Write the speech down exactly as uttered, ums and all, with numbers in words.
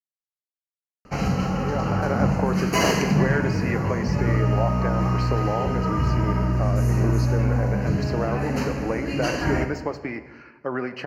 Yeah, and of course it's, it's rare to see a place stay in lockdown for so long as we've seen uh, in Lewiston and, and the surroundings of late. That, this must be a really challenging